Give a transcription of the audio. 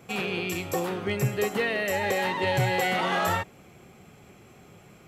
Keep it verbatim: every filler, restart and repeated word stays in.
गोविंद जय जय।